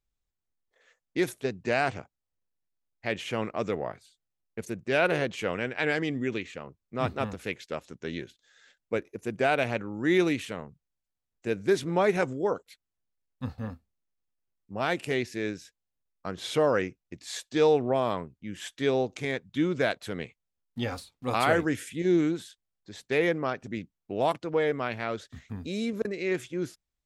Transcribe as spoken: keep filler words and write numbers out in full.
If the data had shown otherwise, if the data had shown, and, and I mean really shown, not, mm-hmm. not the fake stuff that they used, but if the data had really shown that this might have worked, mm-hmm. my case is, I'm sorry, it's still wrong. You still can't do that to me. Yes, that's I right. refuse to stay in my, to be locked away in my house, mm-hmm. even if you